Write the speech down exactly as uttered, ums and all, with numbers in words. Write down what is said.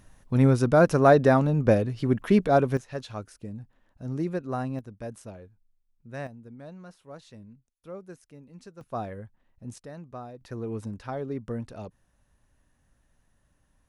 When he was about to lie down in bed, he would creep out of his hedgehog skin and leave it lying at the bedside. Then the men must rush in, throw the skin into the fire, and stand by till it was entirely burnt up.